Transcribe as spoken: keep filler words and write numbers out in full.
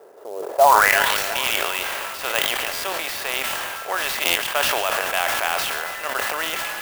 immediately so that you can still be safe or just get your special weapon back faster. Number three,